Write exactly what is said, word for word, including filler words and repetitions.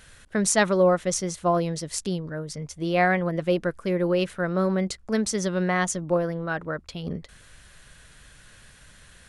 From several orifices, volumes of steam rose into the air, and when the vapor cleared away for a moment, glimpses of a mass of boiling mud were obtained.